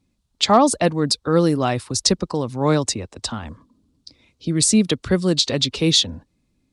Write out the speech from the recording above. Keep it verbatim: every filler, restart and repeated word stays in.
Charles Edward's early life was typical of royalty at the time. He received a privileged education,